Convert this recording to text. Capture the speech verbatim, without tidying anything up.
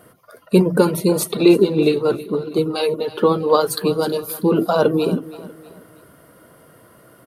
Inconsistently in Liverpool, the magnetron was given a full army.